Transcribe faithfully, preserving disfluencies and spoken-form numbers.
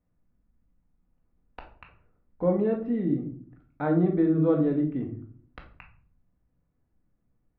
Komiyati anyi benzoal ya like.